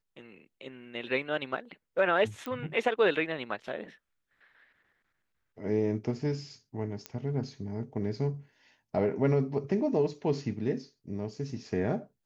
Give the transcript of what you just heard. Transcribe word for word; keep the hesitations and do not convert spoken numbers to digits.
en, en el reino animal. Bueno, es un, es algo del reino animal, ¿sabes? Eh, entonces, bueno, está relacionada con eso. A ver, bueno, po- tengo dos posibles, no sé si sea.